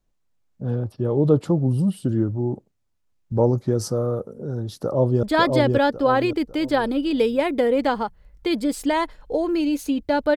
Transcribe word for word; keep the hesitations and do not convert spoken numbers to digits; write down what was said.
Evet ya, o da çok uzun sürüyor bu balık yasağı, e, işte av yattı, av ज्हाजै परा यात्तı, av तोआरी yattı, दित्ते av जाने yattı. गी लेइयै डरे दा हा ते जिसलै ओह् मेरी सीटा पर